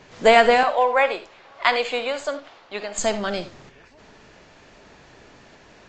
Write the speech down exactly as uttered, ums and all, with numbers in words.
They are there already. And if you use them, you can save money.